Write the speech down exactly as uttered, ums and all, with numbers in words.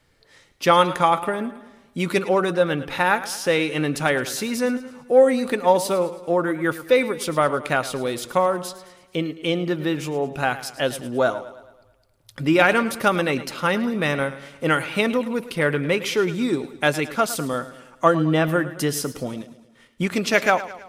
John Cochrane. You can order them in packs, say an entire season, or you can also order your favorite Survivor Castaways cards in individual packs as well. The items come in a timely manner and are handled with care to make sure you, as a customer, are never disappointed. You can check out